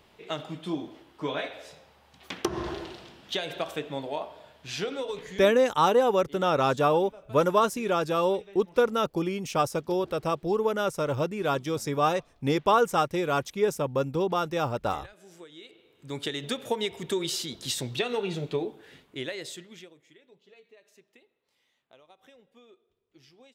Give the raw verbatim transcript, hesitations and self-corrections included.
un couteau correct qui arrive parfaitement droit. તેણે આર્યાવર્તના રાજાઓ, વનવાસી રાજાઓ, ઉત્તરના કુલીન શાસકો તથા પૂર્વના સરહદી રાજ્યો સિવાય નેપાલ સાથે રાજકીય સંબંધો બાંધ્યા હતા. Donc il y a les deux premiers couteaux ici qui sont bien horizontaux et là il y a celui où j'ai reculé donc il a été accepté. Alors après on peut jouer